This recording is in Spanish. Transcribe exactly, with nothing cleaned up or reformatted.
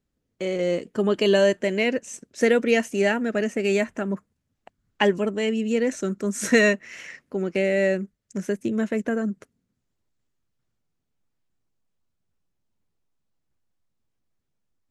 Eh, como que lo de tener s- cero privacidad, me parece que ya estamos al borde de vivir eso, entonces como que no sé si me afecta tanto.